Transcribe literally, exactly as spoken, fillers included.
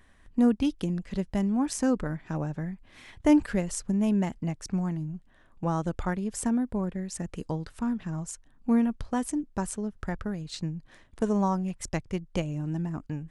No deacon could have been more sober, however, than Chris when they met next morning, while the party of summer boarders at the old farmhouse were in a pleasant bustle of preparation for the long-expected day on the mountain.